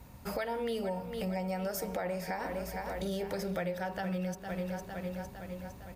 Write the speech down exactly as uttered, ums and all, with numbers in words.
mejor amigo engañando a su pareja y pues su pareja también está